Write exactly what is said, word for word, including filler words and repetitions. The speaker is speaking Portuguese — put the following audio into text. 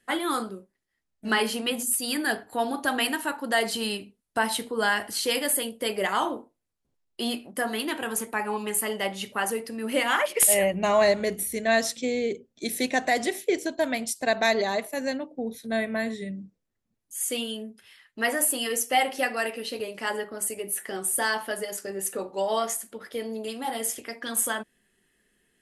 trabalhando. Mas de medicina, como também na faculdade particular chega a ser integral, e também, né, para você pagar uma mensalidade de quase oito mil reais. É, não, é medicina, eu acho que. E fica até difícil também de trabalhar e fazer no curso, né? Eu imagino. Sim. Mas assim, eu espero que agora que eu cheguei em casa eu consiga descansar, fazer as coisas que eu gosto, porque ninguém merece ficar cansado.